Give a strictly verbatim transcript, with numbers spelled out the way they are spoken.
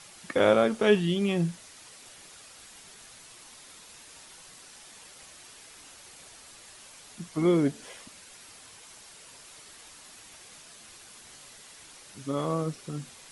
Caraca, tadinha. Putz, nossa.